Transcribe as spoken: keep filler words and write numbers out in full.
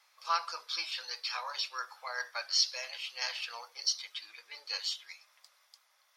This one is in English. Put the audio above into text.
Upon completion, the towers were acquired by the Spanish National Institute of Industry.